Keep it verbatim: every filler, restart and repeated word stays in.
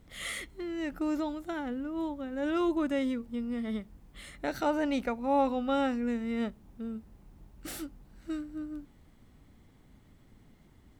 กูสงสารลูกอะแล้วลูกกูจะอยู่ยังไงแล้วเขาสนิทกับพ่อเขามากเลยอะ